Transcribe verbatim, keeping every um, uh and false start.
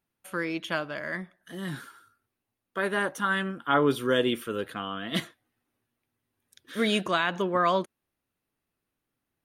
for each other. By that time, I was ready for the comment. Were you glad the world